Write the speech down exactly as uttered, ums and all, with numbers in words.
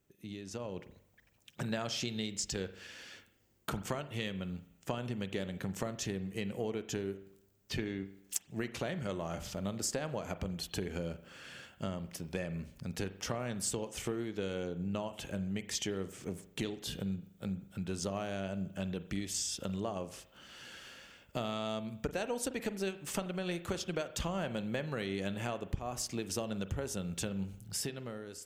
years old. And now she needs to confront him and find him again and confront him in order to to reclaim her life and understand what happened to her, um, to them, and to try and sort through the knot and mixture of, of guilt and, and, and desire and, and abuse and love. Um, but that also becomes a fundamentally a question about time and memory and how the past lives on in the present. And cinema is